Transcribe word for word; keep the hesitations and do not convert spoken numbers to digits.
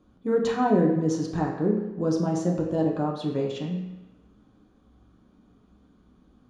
"You're tired, Missus Packard," was my sympathetic observation.